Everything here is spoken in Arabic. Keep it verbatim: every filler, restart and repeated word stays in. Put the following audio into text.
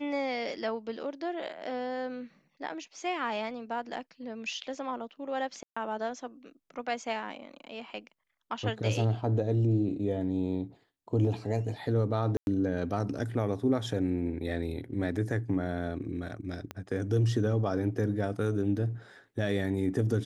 إن لو بالأوردر أم، لا مش بساعة، يعني بعد الأكل مش لازم على طول، ولا بساعة، بعدها مثلا بربع ساعة، يعني أي حاجة، عشر اوكي، اصل انا دقايق. حد قال لي يعني كل الحاجات الحلوه بعد ال... بعد الاكل على طول، عشان يعني معدتك ما ما ما, ما تهضمش ده وبعدين ترجع تهضم ده، لا يعني تفضل